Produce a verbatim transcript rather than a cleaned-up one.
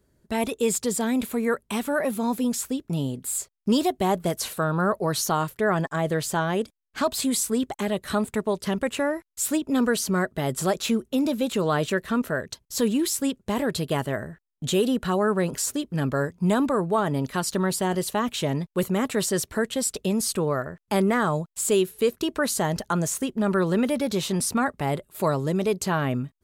bed is designed for your ever-evolving sleep needs. Need a bed that's firmer or softer on either side? Helps you sleep at a comfortable temperature? Sleep Number smart beds let you individualize your comfort, so you sleep better together. J D Power ranks Sleep Number number one in customer satisfaction with mattresses purchased in-store. And now, save fifty percent on the Sleep Number Limited Edition smart bed for a limited time.